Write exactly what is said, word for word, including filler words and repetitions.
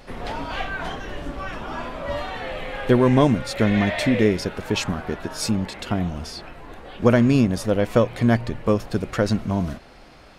There were moments during my two days at the fish market that seemed timeless. What I mean is that I felt connected both to the present moment